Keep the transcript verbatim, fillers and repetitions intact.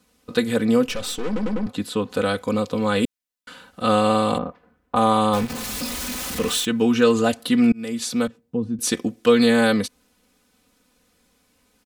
dostatek herního času, ti, co teda jako na to mají. A, a prostě bohužel zatím nejsme v pozici úplně,